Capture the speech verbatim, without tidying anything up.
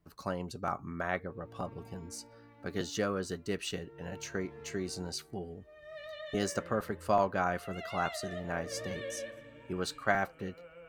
of claims about MAGA Republicans because Joe is a dipshit and a tre- treasonous fool. He is the perfect fall guy for the collapse of the United States. He was crafted